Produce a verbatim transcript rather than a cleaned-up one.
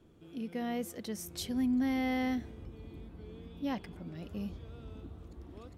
You guys are just chilling there. Yeah, I can promote you.